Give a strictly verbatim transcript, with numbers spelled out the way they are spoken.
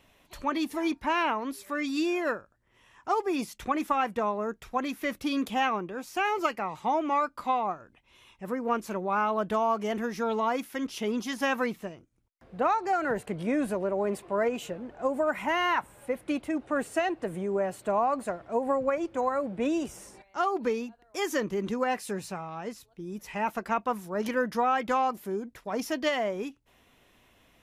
twenty-three pounds for a year. Obie's twenty-five dollar twenty fifteen calendar sounds like a Hallmark card. Every once in a while, a dog enters your life and changes everything. Dog owners could use a little inspiration. Over half, fifty-two percent of U S dogs are overweight or obese. Obie isn't into exercise. He eats half a cup of regular dry dog food twice a day.